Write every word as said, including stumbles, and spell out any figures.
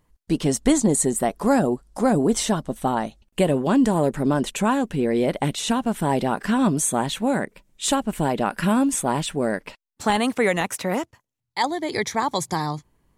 Because businesses that grow, grow with Shopify. Get a one dollar per month trial period at shopify.com slash work. Shopify.com slash work. Planning for your next trip? Elevate your travel style